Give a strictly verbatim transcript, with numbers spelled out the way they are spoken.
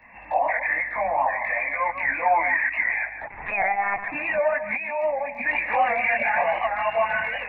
Tango Kilo Whiskey.